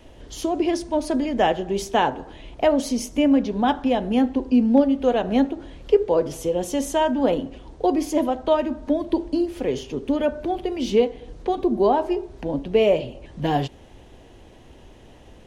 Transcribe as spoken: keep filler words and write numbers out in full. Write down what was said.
Sob responsabilidade do Estado, é o sistema de mapeamento e monitoramento que pode ser acessado em observatório ponto infraestrutura ponto m g ponto gov ponto b r. Da